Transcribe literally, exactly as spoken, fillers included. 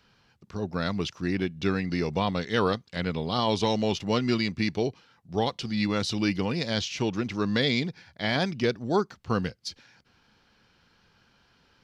The program was created during the Obama era, and it allows almost one million people brought to the U S illegally as children to remain and get work permits.